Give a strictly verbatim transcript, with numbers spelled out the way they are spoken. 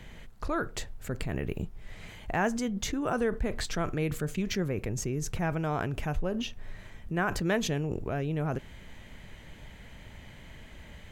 clerked for Kennedy, as did two other picks Trump made for future vacancies, Kavanaugh and Kethledge. Not to mention, uh, you know how the